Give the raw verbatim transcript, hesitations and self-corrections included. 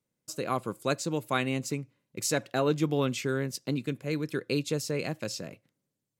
They offer flexible financing, accept eligible insurance, and you can pay with your H S A F S A.